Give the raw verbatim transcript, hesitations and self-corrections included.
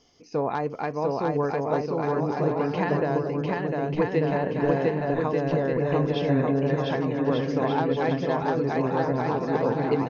So I've I've also so worked I've also worked like, like in Canada in Canada within the within the healthcare industry doing this type of work. So I was I could I was I